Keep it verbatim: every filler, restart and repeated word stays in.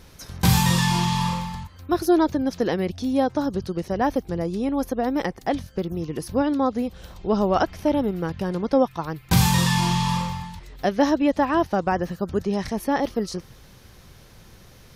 مخزونات النفط الأمريكية تهبط بثلاثة ملايين وسبعمائة ألف برميل الأسبوع الماضي، وهو أكثر مما كان متوقعا. الذهب يتعافى بعد تكبدها خسائر في الجزء